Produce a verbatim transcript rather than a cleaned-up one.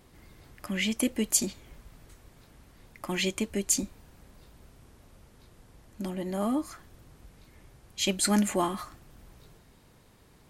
Quand j'étais petit, quand j'étais petit, dans le nord, j'ai besoin de voir.